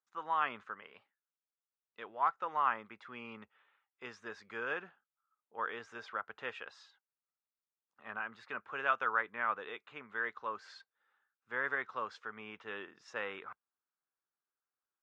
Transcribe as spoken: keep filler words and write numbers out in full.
the line for me. It walked the line between, is this good or is this repetitious? And I'm just going to put it out there right now that it came very close, very, very close for me to say,